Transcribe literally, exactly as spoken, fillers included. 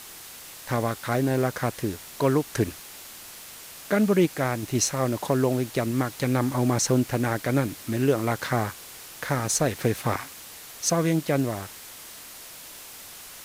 ถ้าว่าขายในราคาถูกก็ลุกขึ้นการบริการที่ชาวนครหลวงเวียงจันทน์มักจะนำเอามาสนทนากันนั่นเป็นเรื่องราคาค่าใช้ไฟฟ้าชาวเวียงจันทน์ว่า